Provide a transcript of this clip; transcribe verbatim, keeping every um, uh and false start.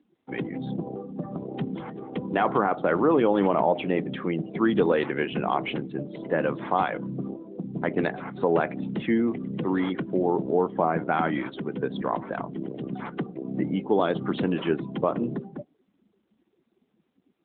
menus. Now perhaps I really only want to alternate between three delay division options instead of five. I can select two, three, four, or five values with this dropdown. The Equalize Percentages button